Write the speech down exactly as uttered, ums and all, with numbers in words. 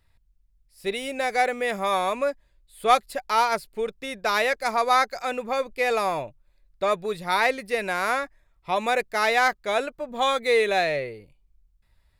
श्रीनगरमे हम स्वच्छ आ स्फूर्तिदायक हवाक अनुभव कयलहुँ तँ बुझायल जेना हमर कायाकल्प भऽ गेलै।